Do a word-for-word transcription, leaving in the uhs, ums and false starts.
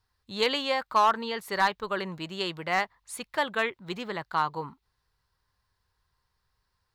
எளிய கார்னியல் சிராய்ப்புகளின் விதியை விட சிக்கல்கள் விதிவிலக்காகும்.